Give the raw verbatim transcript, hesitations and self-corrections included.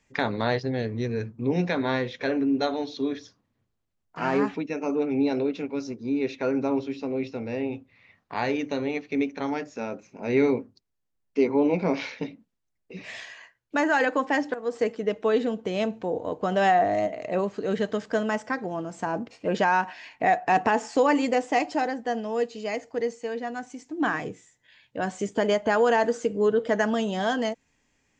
Nunca mais na minha vida. Nunca mais. Os caras me davam um susto. Aí eu Ah, fui tentar dormir à noite, não conseguia. Os caras me davam um susto à noite também. Aí também eu fiquei meio que traumatizado. Aí eu, terror nunca mais. mas olha, eu confesso pra você que depois de um tempo, quando é, eu, eu já tô ficando mais cagona, sabe? Eu já é, é, passou ali das sete horas da noite, já escureceu, eu já não assisto mais. Eu assisto ali até o horário seguro, que é da manhã, né?